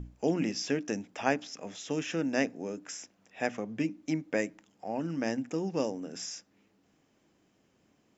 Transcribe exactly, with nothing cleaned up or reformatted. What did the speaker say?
Only certain types of social networks have a big impact on mental wellness.